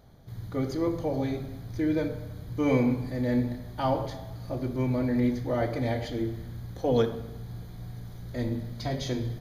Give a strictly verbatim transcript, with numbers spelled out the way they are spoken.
go through a pulley, through the boom, and then out of the boom underneath where I can actually pull it and tension